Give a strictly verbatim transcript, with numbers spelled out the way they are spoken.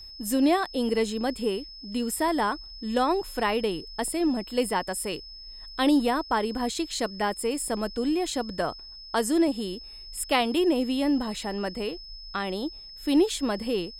जुन्या इंग्रजीमध्ये दिवसाला 'लाँग फ्रायडे' असे म्हटले जात असे आणि या पारिभाषिक शब्दाचे समतुल्य शब्द अजूनही स्कॅन्डिनेव्हियन भाषांमध्ये आणि फिनिशमध्ये